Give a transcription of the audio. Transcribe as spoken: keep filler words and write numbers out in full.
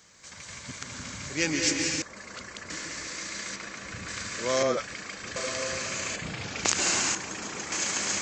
Rien ici. Voilà.